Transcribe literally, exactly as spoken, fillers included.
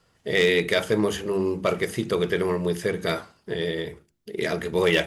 eh, que hacemos en un parquecito que tenemos muy cerca, eh, y al que voy a